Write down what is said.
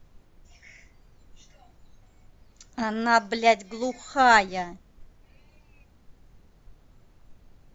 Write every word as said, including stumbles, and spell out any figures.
она блядь глухая